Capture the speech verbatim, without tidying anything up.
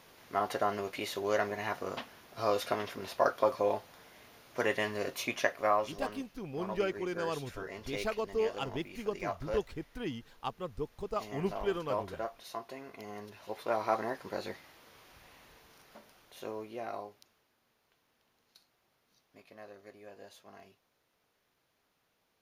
mounted onto a piece of wood. I'm going to have a, a hose coming from the spark plug hole. Put it into two check valves. এটা কিন্তু মন জয় করে নেওয়ার মতো পেশাগত আর ব্যক্তিগত দুটো ক্ষেত্রেই আপনার দক্ষতা অনুপ্রেরণা যোগায়। Something and hopefully I'll have an air compressor. So yeah, I'll make another video of this when I